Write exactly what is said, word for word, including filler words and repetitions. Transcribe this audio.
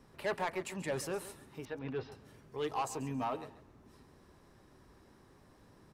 Care package from Joseph. He sent me this really awesome new mug.